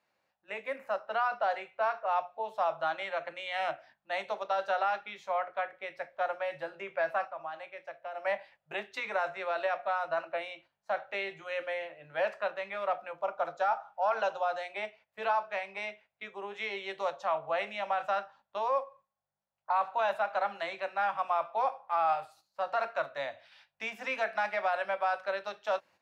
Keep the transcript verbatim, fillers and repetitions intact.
लेकिन सत्रह तारीख तक आपको सावधानी रखनी है, नहीं तो पता चला कि शॉर्टकट के चक्कर में, जल्दी पैसा कमाने के चक्कर में वृश्चिक राशि वाले अपना धन कहीं सट्टे जुए में इन्वेस्ट कर देंगे और अपने ऊपर कर्जा और लदवा देंगे। फिर आप कहेंगे कि गुरुजी ये तो अच्छा हुआ ही नहीं हमारे साथ। तो आपको ऐसा कर्म नहीं करना, हम आपको आ, सतर्क करते हैं। तीसरी घटना के बारे में बात करें तो